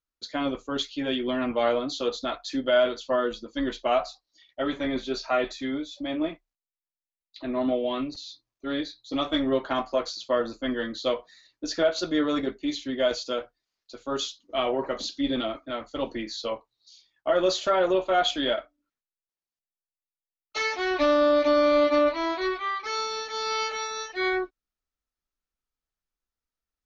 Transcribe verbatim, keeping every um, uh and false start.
It's kind of the first key that you learn on violin, so it's not too bad as far as the finger spots. Everything is just high twos mainly, and normal ones, threes. So nothing real complex as far as the fingering. So this could actually be a really good piece for you guys to to first uh, work up speed in a, in a fiddle piece. So, all right, let's try it a little faster yet.